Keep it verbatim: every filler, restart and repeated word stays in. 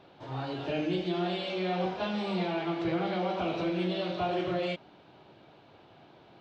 Hay tres niños ahí que aguantan y a la campeona que aguanta, los tres niños ya el padre por ahí.